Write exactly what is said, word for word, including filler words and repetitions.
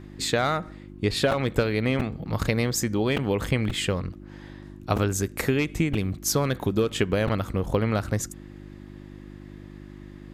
אישה, ישר מתארגנים, מכינים סידורים והולכים לישון. אבל זה קריטי למצוא נקודות שבהם אנחנו יכולים להכניס